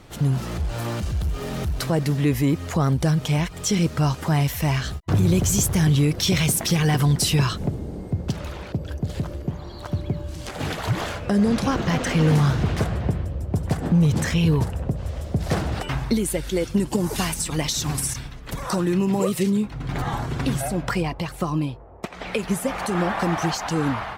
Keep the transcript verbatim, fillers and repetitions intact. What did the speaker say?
w w w point dunkerque tiret port point f r. Il existe un lieu qui respire l'aventure. Un endroit pas très loin, mais très haut. Les athlètes ne comptent pas sur la chance. Quand le moment est venu, ils sont prêts à performer. Exactement comme Bridgestone.